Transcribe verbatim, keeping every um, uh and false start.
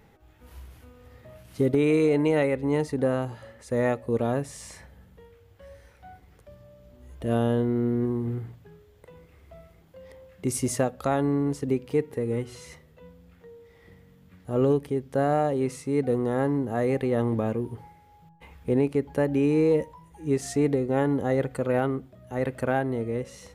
Jadi ini airnya sudah saya kuras dan disisakan sedikit ya guys. Lalu kita isi dengan air yang baru. Ini kita diisi dengan air keran, air keran ya guys.